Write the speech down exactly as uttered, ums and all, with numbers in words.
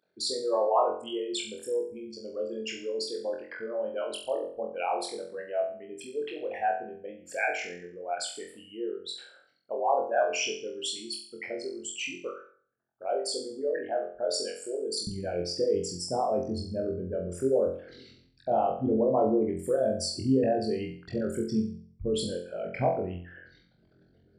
to say there are a lot of V As from the Philippines in the residential real estate market currently. That was part of the point that I was going to bring up. I mean, if you look at what happened in manufacturing over the last fifty years, a lot of that was shipped overseas because it was cheaper, right? So I mean, we already have a precedent for this in the United States. It's not like this has never been done before. Uh, you know, one of my really good friends, he has a ten or fifteen person uh, company.